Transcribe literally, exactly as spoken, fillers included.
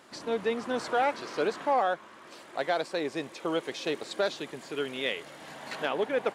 No dings, no scratches. So this car, I gotta say, is in terrific shape, especially considering the age. Now, looking at the